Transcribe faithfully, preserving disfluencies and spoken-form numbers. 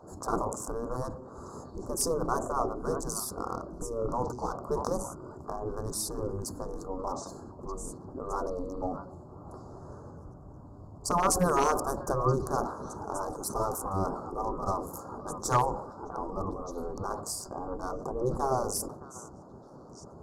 tunnel through there. You can see in the background the bridge is uh, being built quite quickly, and very soon these ferries will not be running anymore. So once we arrived at Tanganyika, uh, it was time for a little bit of a chill, a little bit of a relax, and uh, Tanganyika is